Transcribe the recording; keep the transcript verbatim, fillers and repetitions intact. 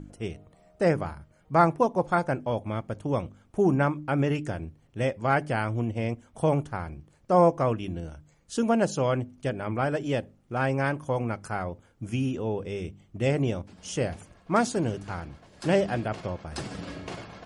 เทศแต่ว่าบางพวกก็พากันออกมาประท้วงผู้นำอเมริกันและวาจาหุนแหงของฐานต่อเกาหลีเหนือซึ่งวรรณสรจะนำรายละเอียดรายงานของนักข่าว วี โอ เอ Daniel Sheff มาเสนอทานในอันดับต่อไป